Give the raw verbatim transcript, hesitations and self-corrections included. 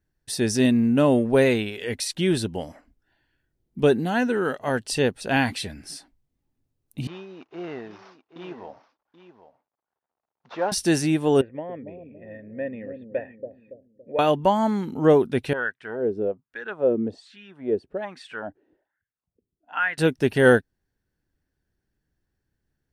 This is in no way excusable, but neither are Tip's actions. He is evil. Evil. Just as evil as Mombi in many respects. While Baum wrote the character as a bit of a mischievous prankster, I took the character